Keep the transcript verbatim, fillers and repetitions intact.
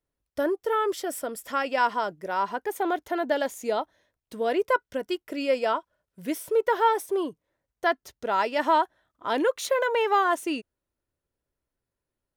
तन्त्रांशसंस्थायाः ग्राहकसमर्थनदलस्य त्वरितप्रतिक्रियया विस्मितः अस्मि, तत् प्रायः अनुक्षणमेव आसीत्।